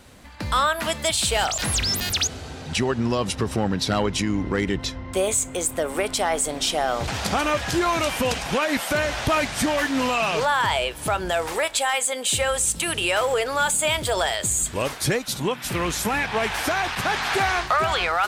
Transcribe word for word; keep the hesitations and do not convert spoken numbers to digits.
On with the show. Jordan Love's performance, how would you rate it? This is the Rich Eisen Show. On a beautiful play fake by Jordan Love. Live from the Rich Eisen Show studio in Los Angeles. Love takes, looks, throws slant right side, touchdown. Earlier on